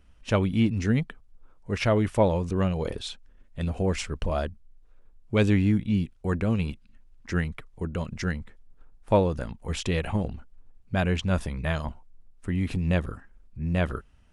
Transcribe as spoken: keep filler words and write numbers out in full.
Shall we eat and drink, or shall we follow the runaways? And the horse replied, Whether you eat or don't eat, drink or don't drink, follow them or stay at home, matters nothing now, for you can never, never